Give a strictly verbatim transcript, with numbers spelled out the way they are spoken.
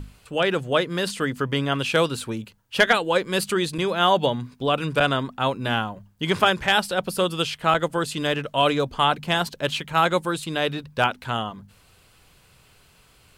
White of White Mystery for being on the show this week. Check out White Mystery's new album, Blood and Venom, out now. You can find past episodes of the Chicagoverse United audio podcast at chicagoverse united dot com.